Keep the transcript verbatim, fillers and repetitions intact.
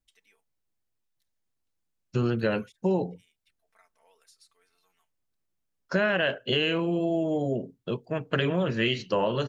exterior. Tô Você ligado. gosta assim Pô, de, de comprar dólar, essas coisas ou não? cara, eu eu comprei uma vez dólar,